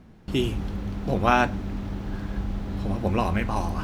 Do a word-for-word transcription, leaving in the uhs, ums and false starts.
พี่ผมว่าผมว่าผมหล่อไม่พอว่ะ